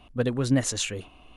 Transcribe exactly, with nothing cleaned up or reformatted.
but it was necessary.